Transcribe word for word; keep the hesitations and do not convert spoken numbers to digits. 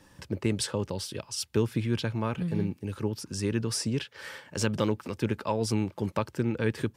meteen beschouwd als ja, speelfiguur, zeg maar, mm-hmm. in, een, in een groot seriedossier. En ze hebben dan ook natuurlijk al zijn contacten uitge,